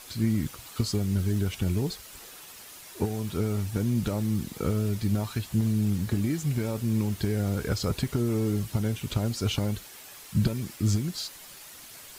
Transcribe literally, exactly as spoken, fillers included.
die kriegst du dann in der Regel schnell los. Und äh, wenn dann äh, die Nachrichten gelesen werden und der erste Artikel Financial Times erscheint, dann sinkt